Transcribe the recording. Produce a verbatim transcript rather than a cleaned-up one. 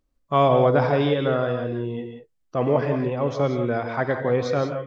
اه، هو ده حقيقي. انا يعني طموح اني اوصل لحاجه كويسه.